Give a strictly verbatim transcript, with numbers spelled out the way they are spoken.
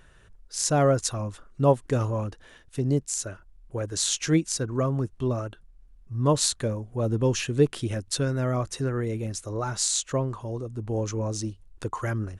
Saratov, Novgorod, Vinnytsia, where the streets had run with blood, Moscow, where the Bolsheviki had turned their artillery against the last stronghold of the bourgeoisie, the Kremlin.